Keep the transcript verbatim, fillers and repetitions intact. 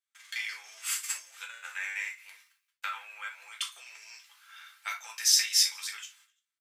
pelo fuga, né? Então é muito comum acontecer isso. Inclusive